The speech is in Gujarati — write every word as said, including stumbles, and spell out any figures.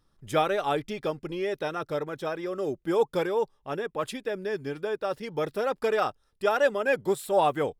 જ્યારે આઈ.ટી. કંપનીએ તેના કર્મચારીઓનો ઉપયોગ કર્યો અને પછી તેમને નિર્દયતાથી બરતરફ કર્યા ત્યારે મને ગુસ્સો આવ્યો.